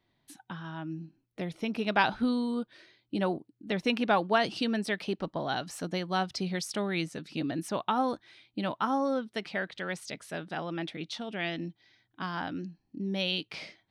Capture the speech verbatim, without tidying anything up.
Um, they're thinking about who, you know, they're thinking about what humans are capable of. So they love to hear stories of humans. So all, you know, all of the characteristics of elementary children um, make